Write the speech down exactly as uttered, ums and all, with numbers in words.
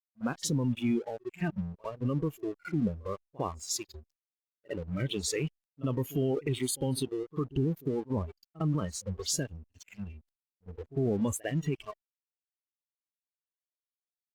maximum view of the cabin by the number four crew member while seated. In an emergency, number four is responsible for door four right unless number seven is carried. Number four must then take up